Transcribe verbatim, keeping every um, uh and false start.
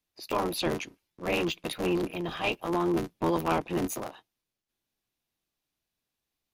Storm surge ranged between in height along the Bolivar Peninsula.